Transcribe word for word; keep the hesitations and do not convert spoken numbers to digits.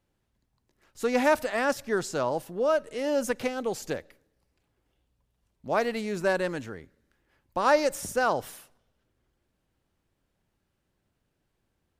So you have to ask yourself, what is a candlestick? Why did he use that imagery? By itself,